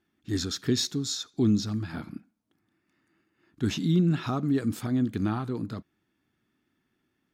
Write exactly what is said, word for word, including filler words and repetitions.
Jesus Christus, unserem Herrn. Durch ihn haben wir empfangen Gnade und